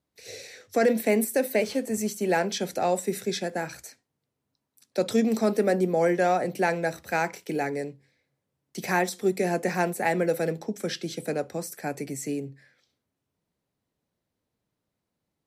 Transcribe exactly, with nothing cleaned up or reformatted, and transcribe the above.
Vor dem Fenster fächerte sich die Landschaft auf wie frisch erdacht. Da drüben konnte man die Moldau entlang nach Prag gelangen. Die Karlsbrücke hatte Hans einmal auf einem Kupferstich auf einer Postkarte gesehen.